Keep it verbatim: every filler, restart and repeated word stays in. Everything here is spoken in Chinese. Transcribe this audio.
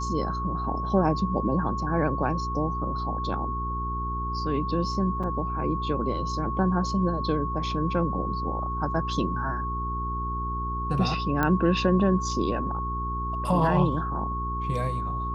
系也很好，后来就我们两家人关系都很好这样子，所以就是现在都还一直有联系，但他现在就是在深圳工作了，他在平安，在哪？平安不是深圳企业吗？平安银行。哦，平安银行。